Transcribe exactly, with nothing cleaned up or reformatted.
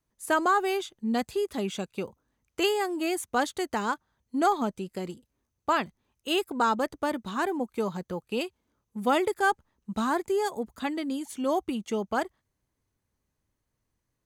સમાવેશ નથી થઈ શક્યો, તે અંગે સ્પષ્ટતા નહોતી કરી, પણ એક બાબત પર ભાર મૂક્યો હતો કે, વર્લ્ડ કપ ભારતીય ઉપખંડની સ્લો પિચો પર